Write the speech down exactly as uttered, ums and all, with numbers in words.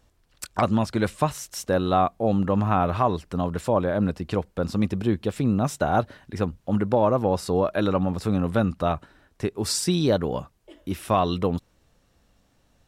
att man skulle fastställa om de här halterna av det farliga ämnet i kroppen som inte brukar finnas där, liksom, om det bara var så, eller om man var tvungen att vänta till och se då ifall de